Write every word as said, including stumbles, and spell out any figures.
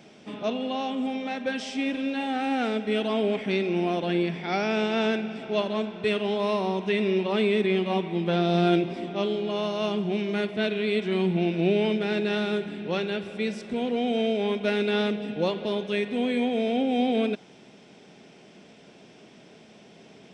اللهم بشرنا بروح وريحان ورب راض غير غضبان. اللهم فرج همومنا ونفس كروبنا وقض ديوننا.